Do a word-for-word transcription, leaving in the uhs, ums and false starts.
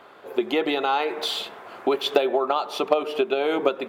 the Gibeonites, which they were not supposed to do, but the